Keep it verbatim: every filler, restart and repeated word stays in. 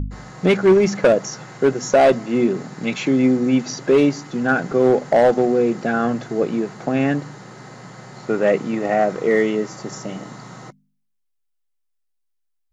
Make release cuts for the side view. Make sure you leave space. Do not go all the way down to what you have planned so that you have areas to sand.